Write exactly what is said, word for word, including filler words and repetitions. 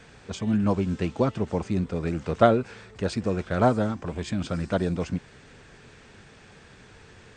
son el noventa y cuatro por ciento del total, que ha sido declarada profesión sanitaria en dos mil